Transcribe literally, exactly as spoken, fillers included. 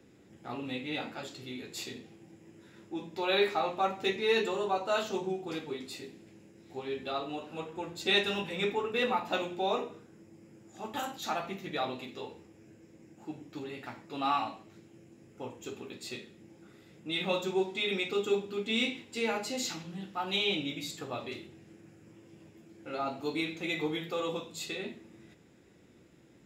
কালো মেঘে আকাশ ঢেকে গেছে, উত্তরের খালপাড় থেকে জড়ো বাতাস হু করে বইছে, কোলের ডাল মটমট করছে যেন ভেঙে পড়বে মাথার উপর। হঠাৎ সারা পৃথিবী আলোকিত, খুব দূরে কার্তনাদ পর্য পড়েছে। নিরহ যুবকটির মৃত চোখ দুটি যে আছে সামনের পানে নিবিষ্ট ভাবে। রাত গভীর থেকে গভীরতর হচ্ছে,